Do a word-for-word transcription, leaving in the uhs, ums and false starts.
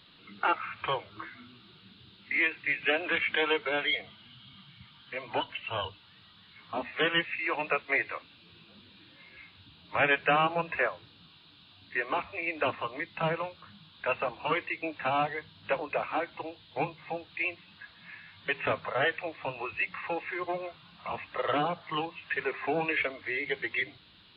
Achtung! Hier ist die Sendestelle Berlin. Im Boxhaus. Auf Welle vierhundert Meter. Meine Damen und Herren, wir machen Ihnen davon Mitteilung, dass am heutigen Tage der Unterhaltungsrundfunkdienst mit Verbreitung von Musikvorführungen auf drahtlos telefonischem Wege beginnt.